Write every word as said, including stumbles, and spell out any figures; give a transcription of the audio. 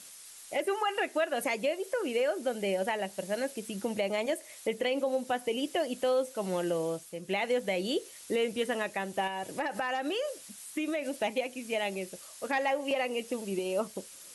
Es un buen recuerdo, o sea, yo he visto videos donde, o sea, las personas que sí cumplen años les traen como un pastelito y todos como los empleados de allí le empiezan a cantar. Para mí sí me gustaría que hicieran eso. Ojalá hubieran hecho un video.